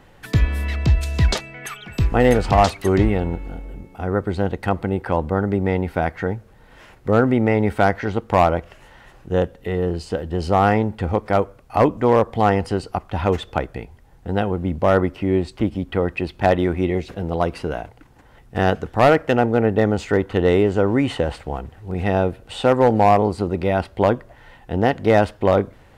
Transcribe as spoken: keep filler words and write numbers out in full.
My name is Haas Booty, and I represent a company called Burnaby Manufacturing. Burnaby manufactures a product that is designed to hook up outdoor appliances up to house piping, and that would be barbecues, tiki torches, patio heaters, and the likes of that. Uh, the product that I'm going to demonstrate today is a recessed one. We have several models of the gas plug, and that gas plug